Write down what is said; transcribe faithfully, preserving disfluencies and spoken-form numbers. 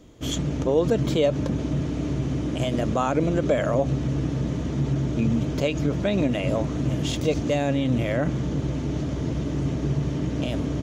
pull the tip and the bottom of the barrel. You can take your fingernail and stick down in there and